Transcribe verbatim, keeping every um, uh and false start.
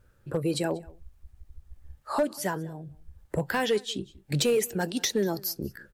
Powiedział: chodź za mną, pokażę ci, gdzie jest magiczny nocnik.